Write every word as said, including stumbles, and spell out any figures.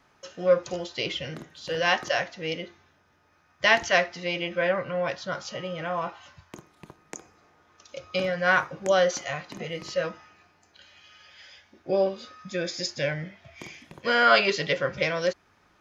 Whirlpool station. So that's activated. That's activated, but I don't know why it's not setting it off. And that was activated, so we'll do a system. Well, I'll use a different panel this